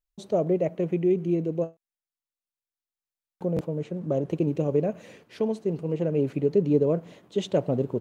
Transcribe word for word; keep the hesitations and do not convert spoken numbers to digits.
সমস্ত আপডেট একটা ভিডিওই দিয়ে দেবো, কোনো ইনফরমেশন বাইরে থেকে নিতে হবে না, সমস্ত ইনফরমেশন আমি এই ভিডিওতে দিয়ে দেওয়ার চেষ্টা আপনাদের করব।